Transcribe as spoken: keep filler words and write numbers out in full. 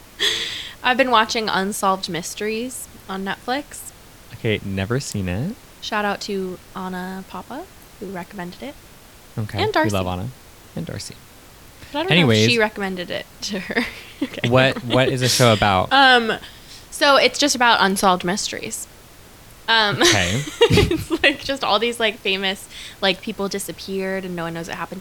I've been watching Unsolved Mysteries on Netflix. Okay, never seen it. Shout out to Anna Papa, who recommended it. Okay, and Darcy. We love Anna. And Darcy. But I don't Anyways, know if she recommended it to her. Okay. What What is the show about? Um, So it's just about unsolved mysteries. Um, okay. It's like just all these like famous, like people disappeared and no one knows what happened